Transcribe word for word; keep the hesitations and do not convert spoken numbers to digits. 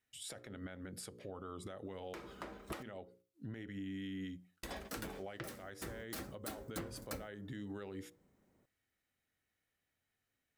Second Amendment supporters that will, you know, maybe like what I say about this, but I do really